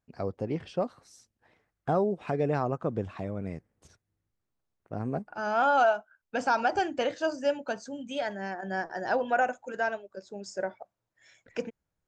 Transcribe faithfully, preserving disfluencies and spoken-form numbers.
او تاريخ شخص، او حاجة ليها علاقة بالحيوانات. فاهمة؟ اه، بس عامة تاريخ شخص زي ام كلثوم دي، انا انا انا اول مرة اعرف كل ده على ام كلثوم الصراحة. كانت